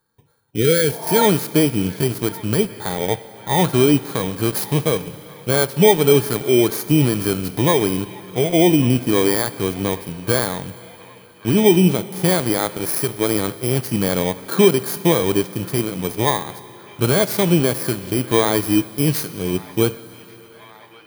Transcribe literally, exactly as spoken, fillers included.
Yes, feeling sticky things with snake power are really prone to explode. That's more of a dose of old steam engines blowing or early nuclear reactors melting down. We will leave a caveat that a ship running on antimatter could explode if containment was lost, but that's something that should vaporize you instantly with